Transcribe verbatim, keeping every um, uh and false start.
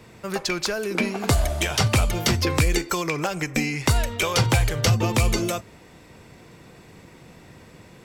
ਵਿੱਚੋਂ ਚੱਲਦੀ ਯਾ ਰੱਬ ਵਿੱਚ ਮੇਰੇ ਕੋਲੋਂ ਲੰਘਦੀ